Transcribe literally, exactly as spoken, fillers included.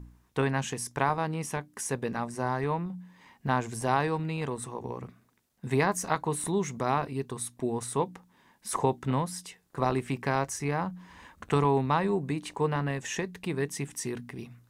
To je naše správanie sa k sebe navzájom, náš vzájomný rozhovor. Viac ako služba je to spôsob, schopnosť, kvalifikácia, ktorou majú byť konané všetky veci v cirkvi.